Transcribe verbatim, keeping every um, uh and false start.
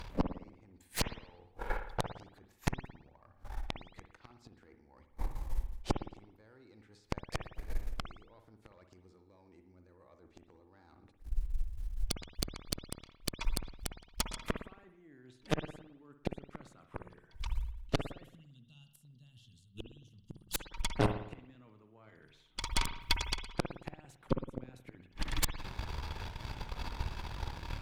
made him feel like he could think more, and he could concentrate more. He became very introspective. He often felt like he was alone even when there were other people around. For five years, Edison worked as a press operator, deciphering the dots and dashes of the news reports that came in over the wires. But the task once mastered,